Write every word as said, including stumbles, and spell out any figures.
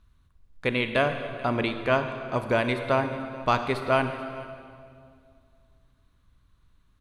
Canada, America, Afghanistan, Pakistan